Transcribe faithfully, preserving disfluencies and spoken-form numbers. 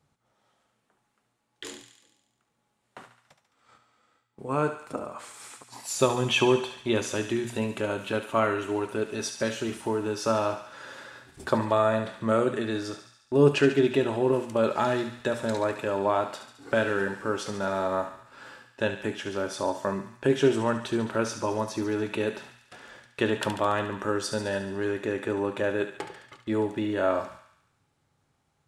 What the f- So in short, yes, I do think uh, Jetfire is worth it, especially for this uh, combined mode. It is a little tricky to get a hold of, but I definitely like it a lot better in person than uh, than pictures I saw. From pictures weren't too impressive, but once you really get get it combined in person and really get a good look at it, you'll be uh,